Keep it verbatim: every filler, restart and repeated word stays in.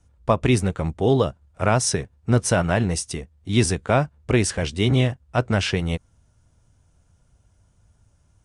по признакам пола, расы, национальности, языка, происхождения, отношения.